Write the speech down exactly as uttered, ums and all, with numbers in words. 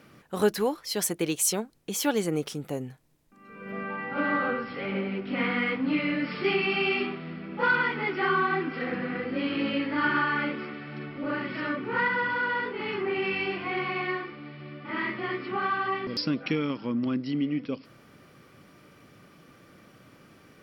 Retour sur cette élection et sur les années Clinton. Oh, say, can you see by the dawn's early light what so proudly we hailed at the twilight. cinq heures moins dix minutes heure